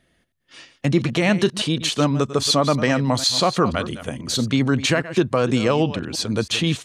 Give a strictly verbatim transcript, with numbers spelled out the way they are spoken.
And he began to teach them that the Son of Man must suffer many things and be rejected by the elders and the chief